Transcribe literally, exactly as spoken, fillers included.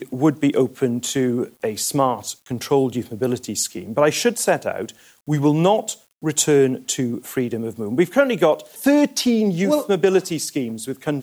would be open to a smart, controlled youth mobility scheme. But I should set out, we will not return to freedom of movement. We've currently got thirteen youth well, mobility schemes with countries.